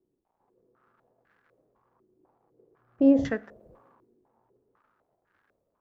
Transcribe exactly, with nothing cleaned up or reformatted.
пишет